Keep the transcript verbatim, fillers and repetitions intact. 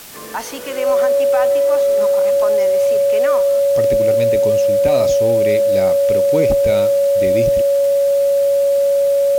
Así que demos antipáticos, nos corresponde decir que no. Particularmente consultada sobre la propuesta de distribución